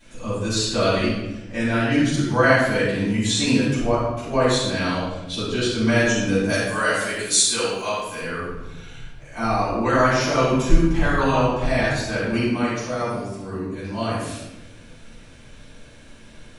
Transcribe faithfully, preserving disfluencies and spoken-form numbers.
of this study, and I used a graphic, and you've seen it tw twice now, so just imagine that that graphic is still up there, uh, where I show two parallel paths that we might travel through in life.